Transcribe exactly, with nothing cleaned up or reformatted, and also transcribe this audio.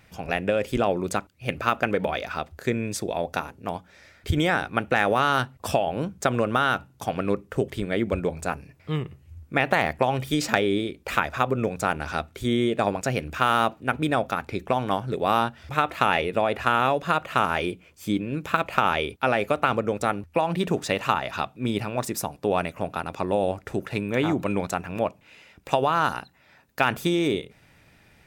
ของแลนเดอร์ที่เรารู้จักเห็นภาพกันบ่อยๆอ่ะครับขึ้นสู่อวกาศเนาะทีเนี้ยมันแปลว่าของจำนวนมากของมนุษย์ถูกทิ้งไว้อยู่บนดวงจันทร์แม้แต่กล้องที่ใช้ถ่ายภาพบนดวงจันทร์นะครับที่เรามักจะเห็นภาพนักบินอวกาศถือกล้องเนาะหรือว่าภาพถ่ายรอยเท้าภาพถ่ายหินภาพถ่ายอะไรก็ตามบนดวงจันทร์กล้องที่ถูกใช้ถ่ายครับมีทั้งหมดสิบสองตัวในโครงการอพอลโลถูกทิ้งไว้อยู่บนดวงจันทร์ทั้งหมดเพราะว่าการที่